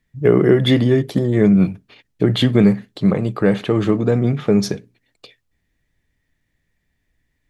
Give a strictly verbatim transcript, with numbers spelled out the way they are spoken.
Eu, eu diria que. hum, Eu digo, né, que Minecraft é o jogo da minha infância.